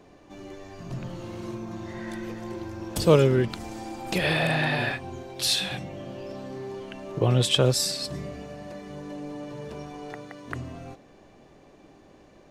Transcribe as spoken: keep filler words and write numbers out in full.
So did we get bonus chest?